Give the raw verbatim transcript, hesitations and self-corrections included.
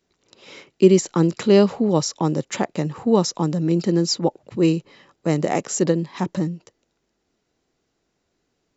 it is unclear who was on the track and who was on the maintenance walkway when the accident happened